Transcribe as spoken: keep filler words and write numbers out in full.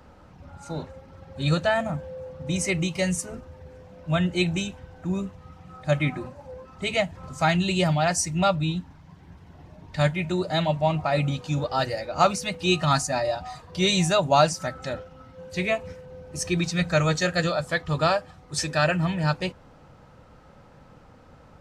Four ये होता है ना, बी से डी कैंसिल, वन एक डी, टू थर्टी टू, ठीक है। तो फाइनली ये हमारा sigma B thirty two M upon pi D cube आ जाएगा। अब इसमें के कहाँ से आया, के इज अ वाल्स फैक्टर, ठीक है। इसके बीच में कर्वेचर का जो इफेक्ट होगा उसके कारण हम यहाँ पे